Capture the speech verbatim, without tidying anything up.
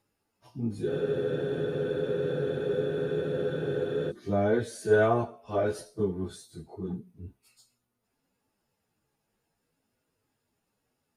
Und sehr, gleich sehr preisbewusste Kunden.